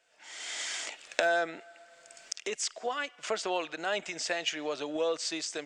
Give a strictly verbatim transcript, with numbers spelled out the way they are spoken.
Um, it's quite, first of all, the nineteenth century was a world system